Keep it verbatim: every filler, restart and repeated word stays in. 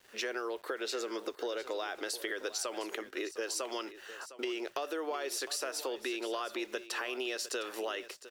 general criticism of the political atmosphere that someone can be, that someone being otherwise successful being lobbied the tiniest of like